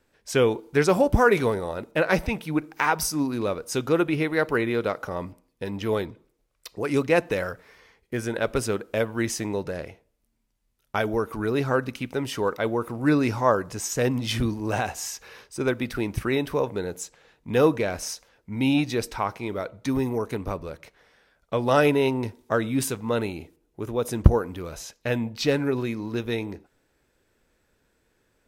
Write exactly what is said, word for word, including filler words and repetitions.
So there's a whole party going on, and I think you would absolutely love it. So go to behavior gap radio dot com and join. What you'll get there is an episode every single day. I work really hard to keep them short. I work really hard to send you less. So they're between three and twelve minutes, no guests, me just talking about doing work in public, aligning our use of money with what's important to us, and generally living